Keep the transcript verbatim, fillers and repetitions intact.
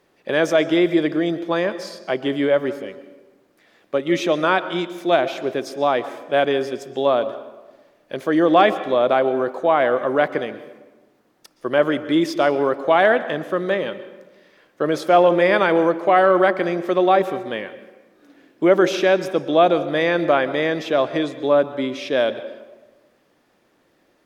And as I gave you the green plants, I give you everything. But you shall not eat flesh with its life, that is, its blood. And for your lifeblood I will require a reckoning. From every beast I will require it, and from man. From his fellow man I will require a reckoning for the life of man. Whoever sheds the blood of man, by man shall his blood be shed.